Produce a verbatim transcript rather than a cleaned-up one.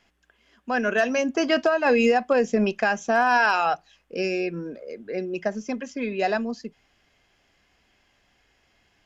Bueno, realmente yo toda la vida, pues en mi casa, eh, en mi casa siempre se vivía la música.